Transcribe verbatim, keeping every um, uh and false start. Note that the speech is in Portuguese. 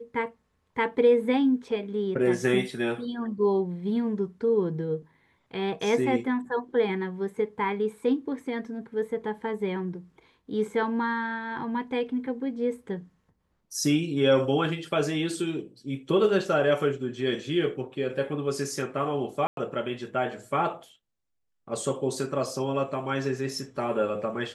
tá, tá presente ali, tá Presente, né? sentindo, ouvindo tudo. É, essa é a Sim. atenção plena, você tá ali cem por cento no que você tá fazendo. Isso é uma, uma técnica budista. Sim, e é bom a gente fazer isso em todas as tarefas do dia a dia, porque até quando você sentar na almofada para meditar de fato, a sua concentração ela está mais exercitada, ela está mais